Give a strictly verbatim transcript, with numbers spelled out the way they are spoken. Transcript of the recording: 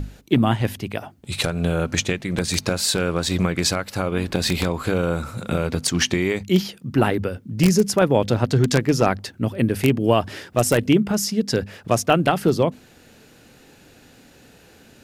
immer heftiger. Ich kann äh, bestätigen, dass ich das, äh, was ich mal gesagt habe, dass ich auch äh, äh, dazu stehe. Ich bleibe. Diese zwei Worte hatte Hütter gesagt, noch Ende Februar. Was seitdem passierte, was dann dafür sorgt,